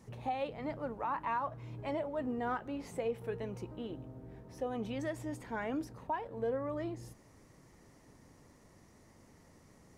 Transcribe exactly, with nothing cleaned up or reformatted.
decay and it would rot out and it would not be safe for them to eat. So in Jesus' times, quite literally,